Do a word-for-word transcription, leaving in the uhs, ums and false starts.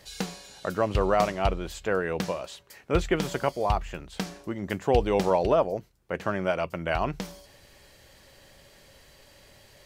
Our drums are routing out of this stereo bus. Now this gives us a couple options. We can control the overall level by turning that up and down.